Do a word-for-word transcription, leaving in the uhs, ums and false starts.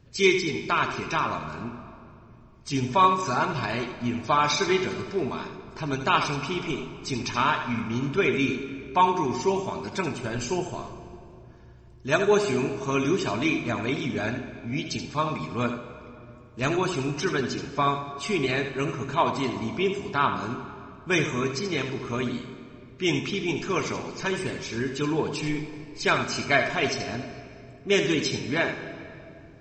接近大铁栅栏门。警方此安排引发示威者的不满，他们大声批评警察与民对立，帮助说谎的政权说谎。梁国雄和刘小丽两位议员与警方理论。梁国雄质问警方，去年仍可靠近礼宾府大门，为何今年不可以？并批评特首参选时就落区，向乞丐派钱。面对请愿，